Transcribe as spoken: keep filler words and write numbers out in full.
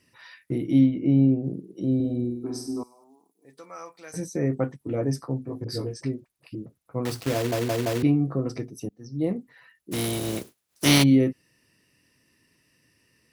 Y, y, y, y, pues no, he tomado clases eh, particulares con profesores que, que- con los que hay, hay, hay- hay- con los que te sientes bien. eh, y he